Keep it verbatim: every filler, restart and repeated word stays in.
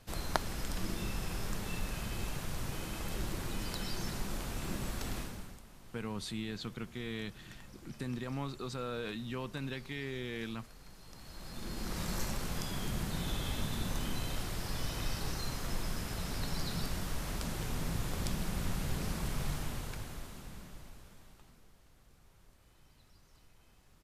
Pero sí, eso creo que tendríamos, o sea, yo tendría que... La...